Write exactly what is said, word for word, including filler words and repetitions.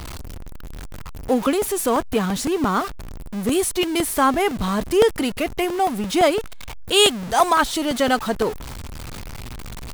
ઓગણીસસો ત્યાશીમાં West Indies સામે ભારતીય ક્રિકેટ ટીમનો વિજય એકદમ આશ્ચર્યજનક હતો!